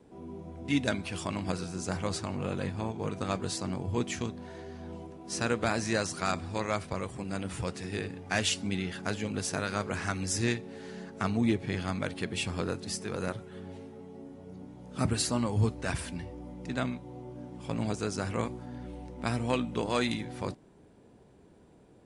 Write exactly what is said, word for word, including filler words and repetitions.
دیدم که خانم حضرت زهرا سلام الله علیها وارد قبرستان احد شد، سر بعضی از قبرها رفت برای خوندن فاتحه، اشک میریخت، از جمله سر قبر حمزه عموی پیغمبر که به شهادت رسیده و در قبرستان احد دفنه. دیدم خانم حضرت زهرا به هر حال دعایی فاتحه